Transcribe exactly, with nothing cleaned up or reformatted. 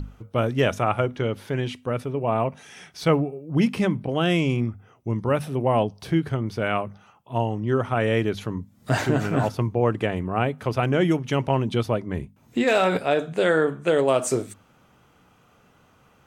But yes, I hope to finish Breath of the Wild. So we can blame when Breath of the Wild two comes out on your hiatus from doing an awesome board game, right? Because I know you'll jump on it just like me. Yeah, I, I, there, there are lots of